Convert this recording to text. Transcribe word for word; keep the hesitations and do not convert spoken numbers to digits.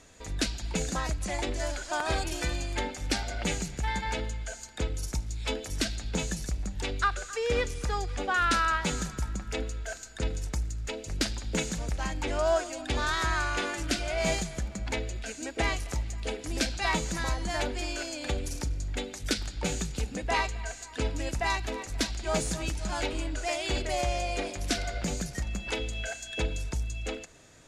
My tender honey, I feel so fine, 'cause I know you're mine, yes. Give me back, give me back my loving. Give me back, give me back your sweet hugging, baby.